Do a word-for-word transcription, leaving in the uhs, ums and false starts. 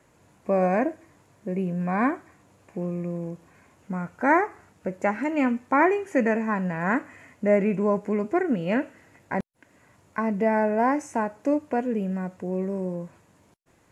per lima puluh. Maka pecahan yang paling sederhana dari dua puluh per mil adalah satu per lima puluh.